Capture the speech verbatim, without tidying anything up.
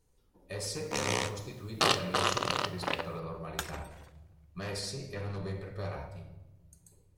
Esse erano costituite da meno soggetti rispetto alla normalità, ma essi erano ben preparati.